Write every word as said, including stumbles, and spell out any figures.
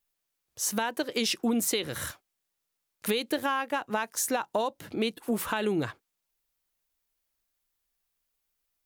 Das Wetter ist unsicher. Die Wetterlagen wechseln ab mit Aufhellungen.